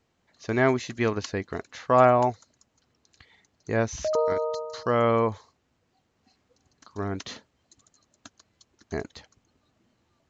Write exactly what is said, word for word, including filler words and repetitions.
So now we should be able to say grant trial. Yes, grant pro, grunt, int.